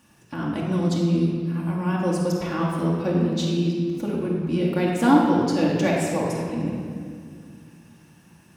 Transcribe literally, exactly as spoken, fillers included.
um, acknowledging new uh, arrivals was powerful and potent, and she thought it would be a great example to address what was happening.